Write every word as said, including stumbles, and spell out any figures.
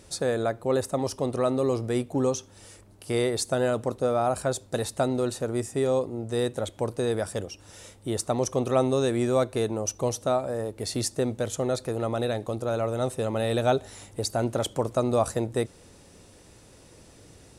en la cual estamos controlando los vehículos que están en el aeropuerto de Barajas prestando el servicio de transporte de viajeros, y estamos controlando debido a que nos consta eh, que existen personas que de una manera en contra de la ordenanza y de una manera ilegal están transportando a gente.